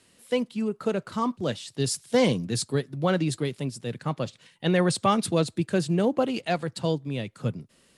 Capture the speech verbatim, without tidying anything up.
think you could accomplish this thing, this great, one of these great things that they'd accomplished? And their response was, because nobody ever told me I couldn't.